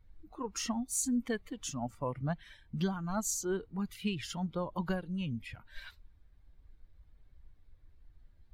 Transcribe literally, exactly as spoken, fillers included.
krótszą, syntetyczną formę, dla nas łatwiejszą do ogarnięcia.